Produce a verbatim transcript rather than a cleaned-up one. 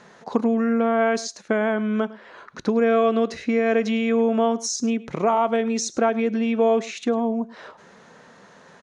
królestwem, które On utwierdzi i umocni prawem i sprawiedliwością